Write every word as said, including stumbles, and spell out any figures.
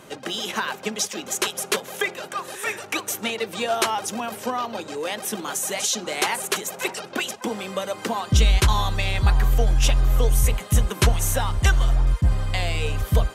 The beehive, chemistry, the skates, go figure. Go figure. Gooks native yards, where I'm from. When you enter my section, the ass gets thicker. Bass booming, but a punch and arm, man. Microphone check, flow, sick to the voice out. Emma. Ayy, fuck.